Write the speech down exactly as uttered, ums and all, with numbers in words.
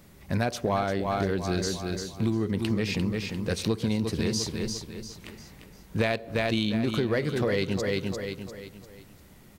And that's why, that's why there's this, this Blue Ribbon Commission, Commission that's looking, that's into, looking this, into this, that, that the Nuclear Regulatory Agency